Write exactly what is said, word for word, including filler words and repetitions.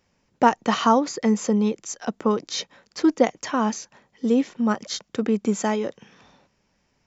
but the House and Senate's approach to that task leave much to be desired.